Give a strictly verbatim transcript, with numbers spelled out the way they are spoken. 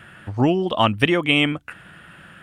ruled on video game